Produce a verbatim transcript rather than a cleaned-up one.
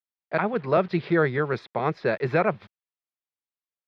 I would love to hear your response to that. Is that a